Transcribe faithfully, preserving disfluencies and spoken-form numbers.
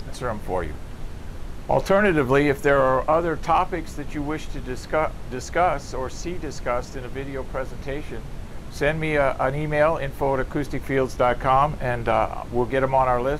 That's room for you. Alternatively, if there are other topics that you wish to discuss, discuss or see discussed in a video presentation, send me a, an email, info at acoustic fields dot com, and uh, we'll get them on our list.